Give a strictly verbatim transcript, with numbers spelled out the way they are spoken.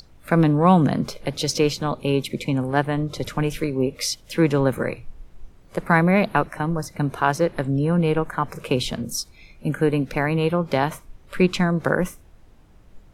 from enrollment at gestational age between eleven to twenty-three weeks through delivery. The primary outcome was a composite of neonatal complications, including perinatal death, preterm birth,